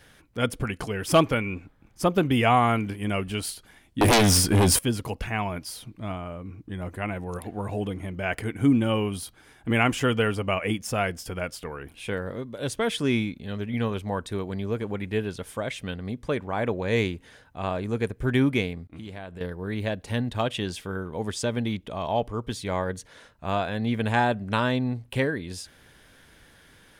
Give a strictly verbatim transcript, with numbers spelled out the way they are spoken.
that's pretty clear. Something something beyond, you know, just his his physical talents, um, you know, kind of were, were holding him back. Who, who knows? I mean, I'm sure there's about eight sides to that story. Sure, especially, you know, you know, there's more to it when you look at what he did as a freshman. I mean, he played right away. Uh, you look at the Purdue game he had there, where he had ten touches for over seventy uh, all-purpose yards, uh, and even had nine carries.